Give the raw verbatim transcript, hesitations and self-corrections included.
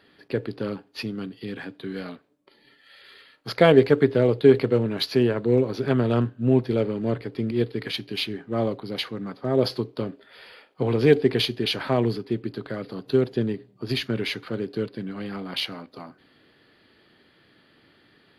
Capital címen érhető el. A Skyway Capital a tőkebevonás céljából az em el em Multilevel Marketing értékesítési vállalkozásformát választotta, ahol az értékesítés a hálózatépítők által történik, az ismerősök felé történő ajánlás által.